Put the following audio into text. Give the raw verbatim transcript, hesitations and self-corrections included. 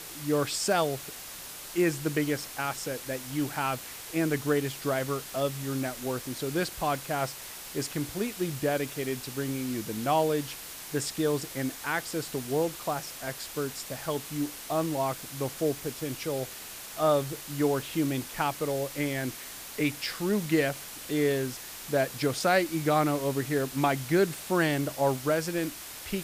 yourself is the biggest asset that you have and the greatest driver of your net worth. And so this podcast is completely dedicated to bringing you the knowledge, the skills, and access to world-class experts to help you unlock the full potential of your human capital. And a true gift is that Josiah Igano over here, my good friend, our resident peak